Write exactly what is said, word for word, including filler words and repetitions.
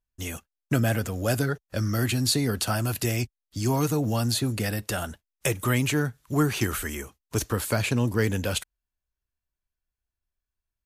You. No matter the weather, emergency, or time of day, you're the ones who get it done. At Grainger, we're here for you with professional-grade industrial